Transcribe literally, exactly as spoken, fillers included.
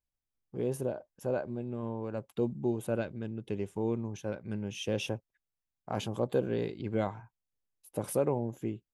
ويسرق، سرق منه لابتوب وسرق منه تليفون وسرق منه الشاشة عشان خاطر يبيعها، استخسرهم فيه.